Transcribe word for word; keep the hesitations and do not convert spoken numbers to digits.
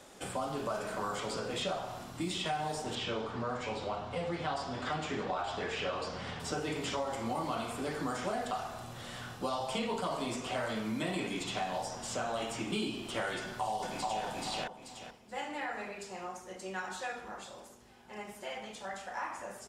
funded by the commercials that they show. These channels that show commercials want every house in the country to watch their shows so that they can charge more money for their commercial airtime. Well, cable companies carry many of these channels. Satellite T V carries all of these, all of these channels. Then there are movie channels that do not show commercials, and instead they charge for access